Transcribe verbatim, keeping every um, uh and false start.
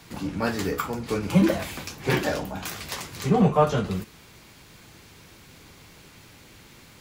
マジで本当に変だよ。変だよお前。色も母ちゃんと